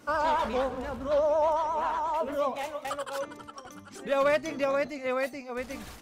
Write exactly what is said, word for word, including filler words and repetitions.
Dia waiting, dia waiting, dia waiting, dia waiting.